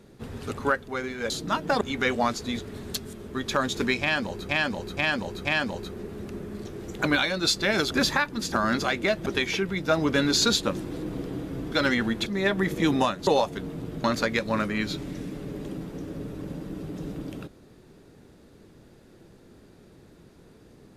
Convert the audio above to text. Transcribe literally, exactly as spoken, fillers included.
the correct way to do this. Not that eBay wants these returns to be handled, handled, handled, handled. I mean, I understand this. This happens, turns, I get, but they should be done within the system. It's going to be returned me every few months. So often, once I get one of these.